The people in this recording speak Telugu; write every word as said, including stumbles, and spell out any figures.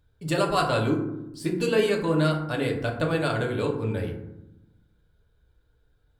ఈ జలపాతాలు సిద్దులయ్య కోన అనే దట్టమైన అడవిలో ఉన్నాయి.